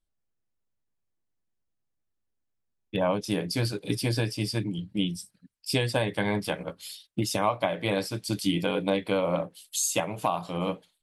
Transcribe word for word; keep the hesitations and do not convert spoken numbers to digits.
了解，就是就是其实你你就像你刚刚讲的，你想要改变的是自己的那个想法和